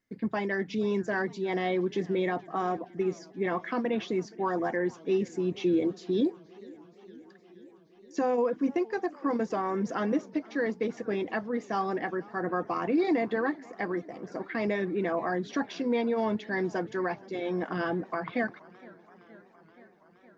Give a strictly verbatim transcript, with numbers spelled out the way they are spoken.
we can find our genes and our D N A, which is made up of these, you know, a combination of these four letters, A, C, G, and T. So if we think of the chromosomes, on this picture is basically in every cell in every part of our body, and it directs everything. So kind of, you know, our instruction manual in terms of directing um, our hair